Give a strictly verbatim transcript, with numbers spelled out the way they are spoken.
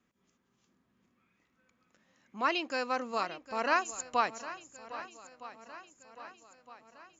Маленькая Варвара, пора спать.